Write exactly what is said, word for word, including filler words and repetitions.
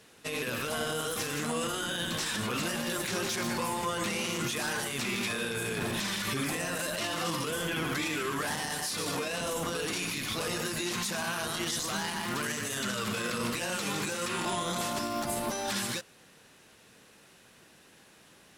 Made of earth and wood, we lived in a country boy named Johnny B. Good, who never ever learned to read or write so well, but he could play the guitar just like ringing a bell. Go, go, go.